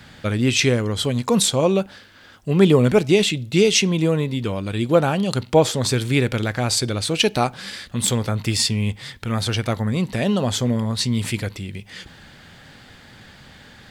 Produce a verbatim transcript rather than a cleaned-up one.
Dare dieci euro su ogni console, un milione per dieci, dieci milioni di dollari di guadagno che possono servire per le casse della società. Non sono tantissimi per una società come Nintendo, ma sono significativi.